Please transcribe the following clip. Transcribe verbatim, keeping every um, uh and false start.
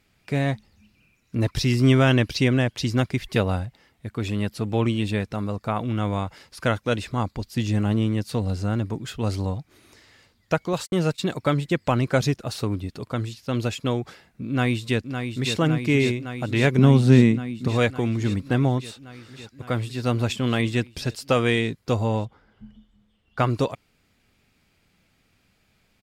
nějaké nepříznivé, nepříjemné příznaky v těle, jakože něco bolí, že je tam velká únava, zkrátka když má pocit, že na něj něco leze nebo už lezlo, tak vlastně začne okamžitě panikařit a soudit. Okamžitě tam začnou najíždět, najíždět myšlenky najíždět, najíždět, a diagnózy najíždět, toho, jakou můžu mít nemoc. Najíždět, okamžitě tam začnou najíždět představy toho, kam to